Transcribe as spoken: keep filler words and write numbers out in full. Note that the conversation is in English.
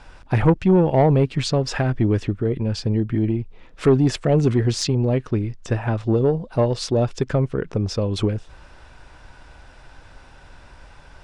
I hope you will all make yourselves happy with your greatness and your beauty, for these friends of yours seem likely to have little else left to comfort themselves with.